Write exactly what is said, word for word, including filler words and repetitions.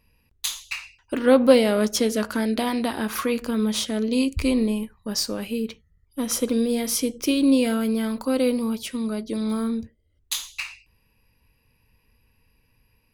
Robo ya wacheza kandanda Afrika Mashariki ni Waswahili. Asilimia sitini ya Wanyankole ni wachungaji ng'ombe.